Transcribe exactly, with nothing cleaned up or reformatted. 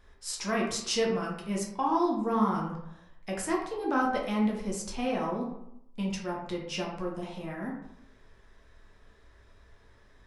Striped Chipmunk is all wrong, excepting about the end of his tail, interrupted Jumper the Hare.